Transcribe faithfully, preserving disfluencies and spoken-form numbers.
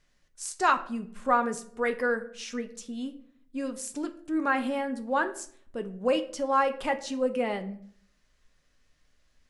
"Stop, you promise-breaker!" shrieked he. "You have slipped through my hands once, but wait till I catch you again."